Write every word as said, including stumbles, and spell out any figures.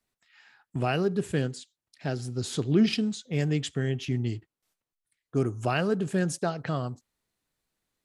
Violet Defense has the solutions and the experience you need. Go to violet defense dot com